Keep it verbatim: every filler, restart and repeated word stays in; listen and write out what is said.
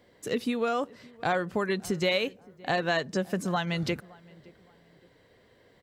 if you will, uh, reported today uh, that defensive lineman Jacob